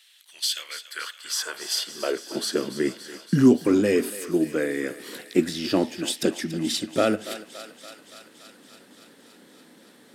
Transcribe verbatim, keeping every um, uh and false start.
Conservateur qui savait si mal conserver, hurlait Flaubert, exigeant une statue municipale